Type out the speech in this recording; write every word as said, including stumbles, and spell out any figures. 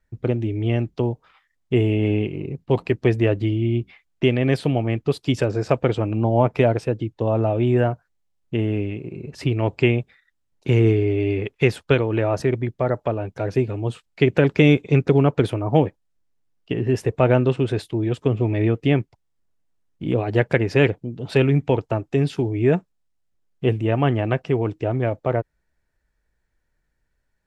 emprendimiento, eh, porque pues de allí tienen esos momentos, quizás esa persona no va a quedarse allí toda la vida, eh, sino que eh, eso, pero le va a servir para apalancarse, digamos, ¿qué tal que entre una persona joven que se esté pagando sus estudios con su medio tiempo y vaya a crecer? Entonces lo importante en su vida, el día de mañana que voltea a mirar para